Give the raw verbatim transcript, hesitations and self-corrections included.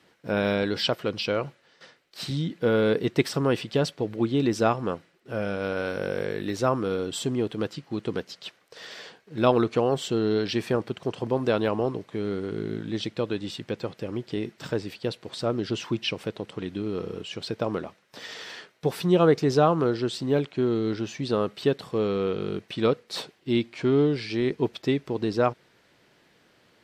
euh, le Chaff Launcher, qui euh, est extrêmement efficace pour brouiller les armes, euh, les armes semi-automatiques ou automatiques. Là, en l'occurrence, euh, j'ai fait un peu de contrebande dernièrement, donc euh, l'éjecteur de dissipateur thermique est très efficace pour ça, mais je switch en fait entre les deux euh, sur cette arme-là. Pour finir avec les armes, je signale que je suis un piètre euh, pilote et que j'ai opté pour des armes